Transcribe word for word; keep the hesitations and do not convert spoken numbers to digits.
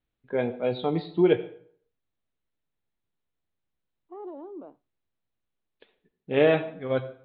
Mexicana, parece uma mistura. Caramba! É, eu